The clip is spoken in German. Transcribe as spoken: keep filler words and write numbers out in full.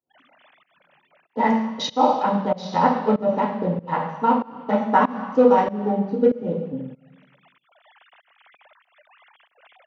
Das Sportamt der Stadt untersagt dem Platzwart, das Bad zur Reinigung zu betreten.